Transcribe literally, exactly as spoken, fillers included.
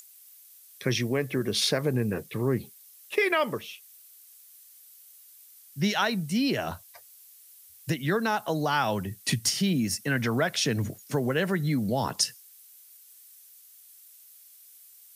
because you went through the seven and the three. Key numbers. The idea that you're not allowed to tease in a direction for whatever you want